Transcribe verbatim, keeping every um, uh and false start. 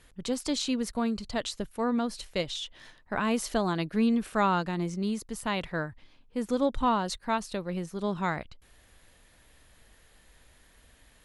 But just as she was going to touch the foremost fish, her eyes fell on a green frog on his knees beside her. His little paws crossed over his little heart.